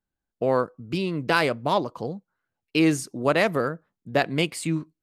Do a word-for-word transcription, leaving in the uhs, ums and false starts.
or being diabolical is whatever that makes you